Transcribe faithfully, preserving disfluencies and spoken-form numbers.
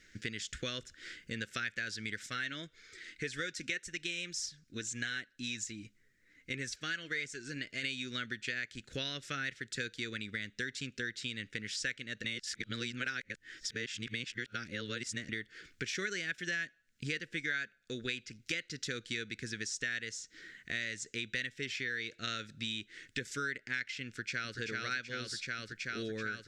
finished twelfth in the five thousand meter final. His road to get to the games was not easy. In his final race as an N A U Lumberjack, he qualified for Tokyo when he ran thirteen thirteen and finished second at the standard. But shortly after that, he had to figure out a way to get to Tokyo because of his status as a beneficiary of the Deferred Action for Childhood Arrivals, or